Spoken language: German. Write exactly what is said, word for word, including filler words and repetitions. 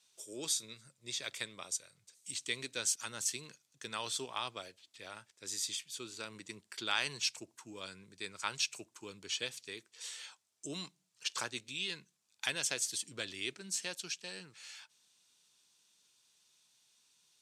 Großen nicht erkennbar sind. Ich denke, dass Anna Singh genau so arbeitet, ja, dass sie sich sozusagen mit den kleinen Strukturen, mit den Randstrukturen beschäftigt, um Strategien einerseits des Überlebens herzustellen,